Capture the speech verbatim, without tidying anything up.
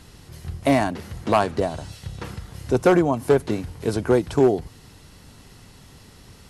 and live data. The thirty-one fifty is a great tool